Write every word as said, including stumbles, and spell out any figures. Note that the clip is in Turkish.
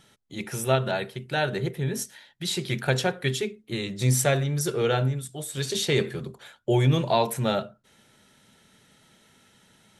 e, kızlar da erkekler de hepimiz bir şekilde kaçak göçek e, cinselliğimizi öğrendiğimiz o süreçte şey yapıyorduk. Oyunun altına